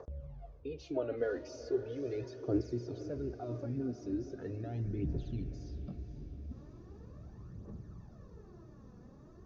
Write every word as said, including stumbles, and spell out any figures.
Each monomeric subunit consists of seven alpha helices and nine beta sheets.